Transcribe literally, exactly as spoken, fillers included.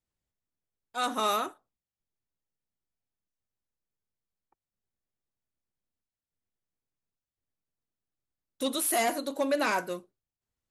Aham. Tudo certo, tudo combinado.